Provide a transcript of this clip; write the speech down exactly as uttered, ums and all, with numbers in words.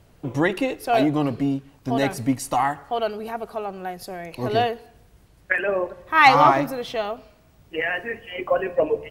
break it? Sorry. Are you going to be the Hold next on. big star? Hold on, we have a call on the line, sorry. Okay. Hello? Hello. Hi, Hi, welcome to the show. Yeah, this is Jay calling from